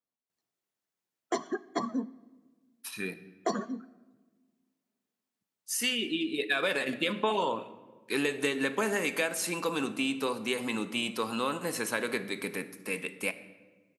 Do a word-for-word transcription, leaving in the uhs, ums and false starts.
Sí. Sí, y, y, a ver, el tiempo, le, de- le puedes dedicar cinco minutitos, diez minutitos, no es necesario que te, que te, te- te